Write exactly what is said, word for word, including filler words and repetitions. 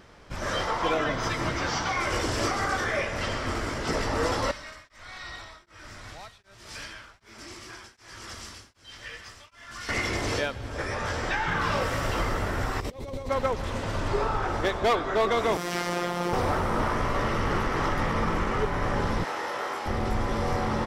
Yeah. Go, go, go, go, go. Get, go, go, go, go.